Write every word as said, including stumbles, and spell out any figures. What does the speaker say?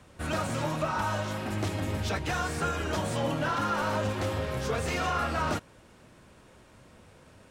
Fleurs sauvages, chacun selon son âge, choisira la